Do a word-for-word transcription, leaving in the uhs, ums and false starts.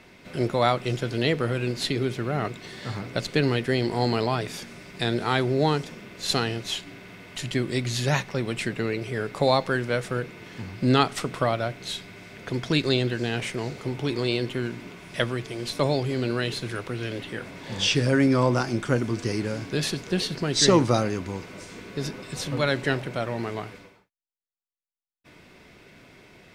and go out into the neighborhood and see who's around. Uh-huh. That's been my dream all my life. And I want science to do exactly what you're doing here. Cooperative effort, mm-hmm. not for products, completely international, completely inter everything. It's the whole human race is represented here. Mm-hmm. Sharing all that incredible data. This is, this is my dream. So valuable. It's, it's what I've dreamt about all my life.